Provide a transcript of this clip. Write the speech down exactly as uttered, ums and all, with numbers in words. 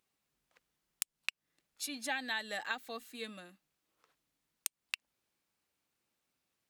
Tsi dzana le afɔfie me.